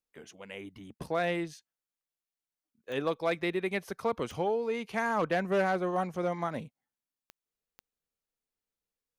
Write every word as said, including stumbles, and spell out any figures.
Because when A D plays, they look like they did against the Clippers. Holy cow, Denver has a run for their money.